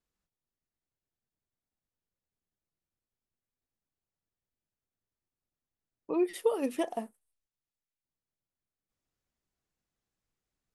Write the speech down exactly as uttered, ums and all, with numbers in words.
مش موافقة.